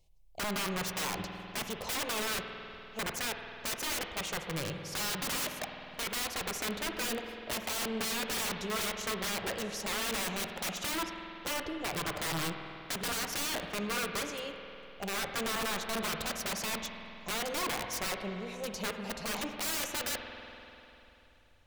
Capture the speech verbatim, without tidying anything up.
and then respond. If you call me, hey, what's up? That's a lot of pressure for me. So, but if, but also at the same token, if I know that I do actually want what you're saying and I have questions, then I'll do that when you call me. But then also, if I'm really busy and I don't know how to respond to a text message, I already know that, so I can really take my time.